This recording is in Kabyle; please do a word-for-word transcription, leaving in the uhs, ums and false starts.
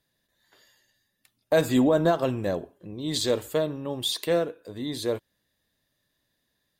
Adiwan aɣelnaw n yizerfan n umeskar d yizerfan